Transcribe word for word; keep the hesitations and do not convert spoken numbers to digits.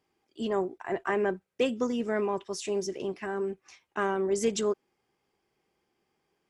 you know, I, I'm a big believer in multiple streams of income, um, residual